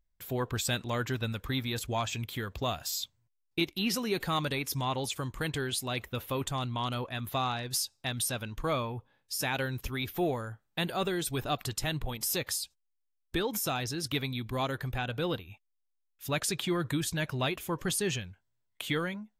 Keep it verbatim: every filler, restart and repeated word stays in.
four percent larger than the previous Wash and Cure Plus. It easily accommodates models from printers like the Photon Mono M fives, M seven Pro, Saturn three four, and others with up to ten point six build sizes, giving you broader compatibility. FlexiCure Gooseneck Light for precision, curing,